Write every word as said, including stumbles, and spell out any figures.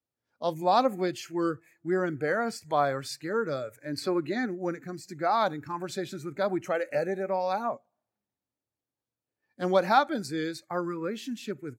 a lot of which we're, we're embarrassed by or scared of. And so again, when it comes to God and conversations with God, we try to edit it all out. And what happens is our relationship with